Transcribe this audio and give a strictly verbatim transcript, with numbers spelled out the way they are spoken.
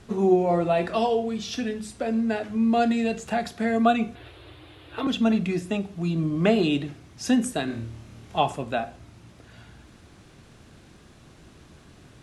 who are like, oh, we shouldn't spend that money, that's taxpayer money. How much money do you think we made since then off of that?